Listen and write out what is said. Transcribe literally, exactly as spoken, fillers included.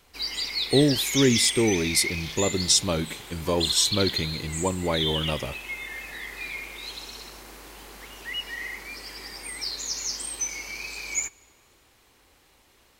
All three stories in Blood and Smoke involve smoking in one way or another.